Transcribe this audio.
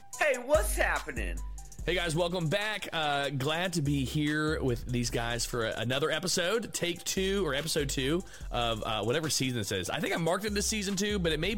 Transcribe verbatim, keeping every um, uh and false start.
Hey, what's happening? Hey guys, welcome back. Uh, glad to be here with these guys for a, another episode, take two or episode two of uh, whatever season this is. I think I marked it as season two, but it may